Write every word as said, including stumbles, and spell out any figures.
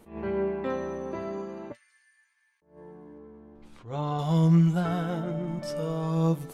From lands of